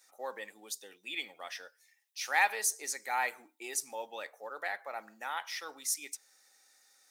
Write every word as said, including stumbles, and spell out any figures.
Corbin, who was their leading rusher. Travis is a guy who is mobile at quarterback, but I'm not sure we see it